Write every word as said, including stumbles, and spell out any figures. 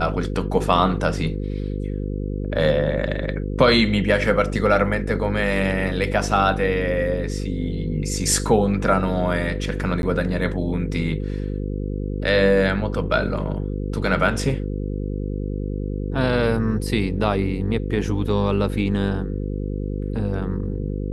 quel tocco fantasy. Eh, poi mi piace particolarmente come le casate si, si scontrano e cercano di guadagnare punti. È molto bello. Tu che ne pensi? Ehm, sì, dai, mi è piaciuto alla fine. Ehm,